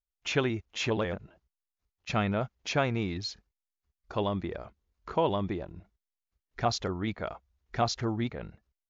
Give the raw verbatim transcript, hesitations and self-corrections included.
Chile, Chilean. China, Chinese. Colombia, Colombian. Costa Rica, Costa Rican.